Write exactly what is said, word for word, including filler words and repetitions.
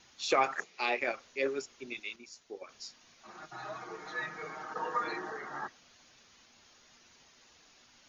shots I have ever seen in any sport.